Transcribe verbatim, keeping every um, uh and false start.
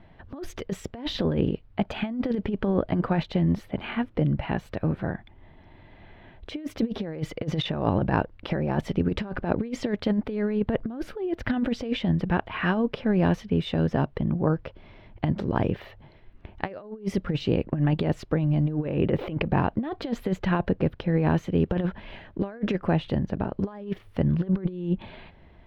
Most especially, attend to the people and questions that have been passed over. Choose to be Curious is a show all about curiosity. We talk about research and theory, but mostly it's conversations about how curiosity shows up in work and life. I always appreciate when my guests bring a new way to think about not just this topic of curiosity, but of larger questions about life and liberty.